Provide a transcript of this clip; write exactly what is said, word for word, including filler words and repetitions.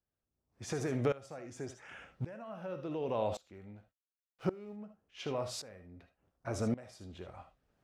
He says it in verse eight, he says, "Then I heard the Lord asking, whom shall I send as a messenger